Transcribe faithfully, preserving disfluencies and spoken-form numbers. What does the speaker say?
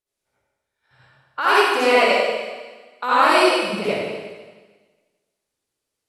I get it. I get it.